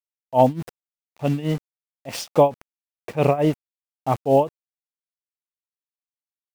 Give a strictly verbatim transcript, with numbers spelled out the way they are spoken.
ond hynny esgob cyrraedd a bod